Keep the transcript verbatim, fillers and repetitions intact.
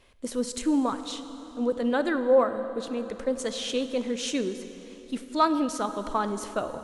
This was too much, and with another roar, which made the princess shake in her shoes, he flung himself upon his foe.